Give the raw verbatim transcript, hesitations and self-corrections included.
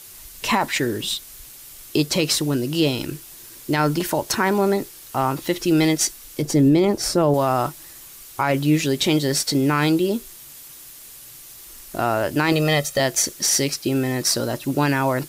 captures it takes to win the game. Now, the default time limit, um, fifty minutes, it's in minutes, so uh, I'd usually change this to ninety. Uh, ninety minutes, that's sixty minutes, so that's one hour and